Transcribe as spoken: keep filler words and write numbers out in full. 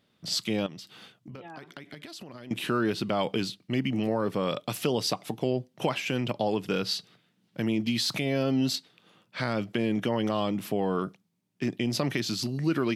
scams. But yeah. I, I guess what I'm curious about is maybe more of a, a philosophical question to all of this. I mean, these scams have been going on for, in, in some cases, literally